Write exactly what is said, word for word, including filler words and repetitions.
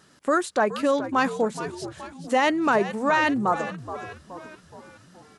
First I killed my horses, then my grandmother.